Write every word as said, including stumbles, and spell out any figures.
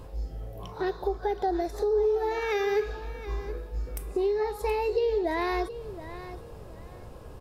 A culpa é toda sua. Se você é de lá.